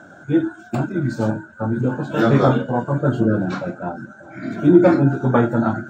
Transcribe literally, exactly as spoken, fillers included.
nanti bisa kami dapat sebagai kami propam kan sudah menyampaikan. Ini kan untuk kebaikan adik